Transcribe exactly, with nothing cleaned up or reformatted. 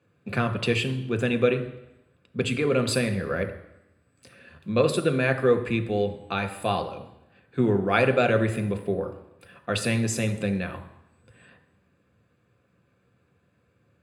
in competition with anybody, but you get what I'm saying here, right? Most of the macro people I follow who were right about everything before are saying the same thing now.